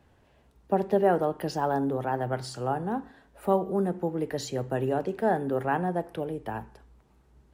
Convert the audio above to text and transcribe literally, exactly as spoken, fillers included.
Portaveu del Casal Andorrà de Barcelona, fou una publicació periòdica andorrana d'actualitat.